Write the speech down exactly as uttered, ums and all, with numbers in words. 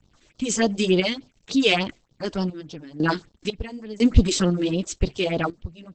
ti sa dire chi è la tua anima gemella. Vi prendo l'esempio di Soulmates perché era un pochino